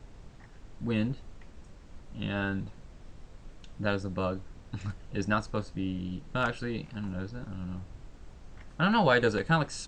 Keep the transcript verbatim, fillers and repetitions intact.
wind, and that is a bug. It's not supposed to be. Well, actually, I don't know. Is it? I don't know. I don't know why it does it. It kind of like